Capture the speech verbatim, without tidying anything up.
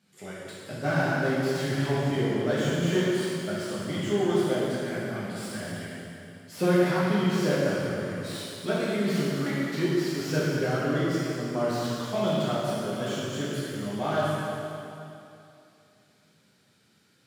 And that leads to healthier relationships based on mutual respect and understanding. So how can you set boundaries? Let me give you some quick tips for setting boundaries in the most common types of relationships in your life